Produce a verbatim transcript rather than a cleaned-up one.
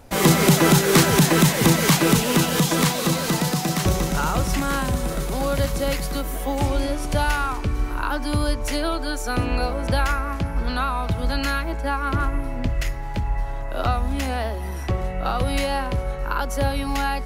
I'll smile what it takes to fool this town. I'll do it till the sun goes down and all through the night time. Oh yeah, oh yeah, I'll tell you what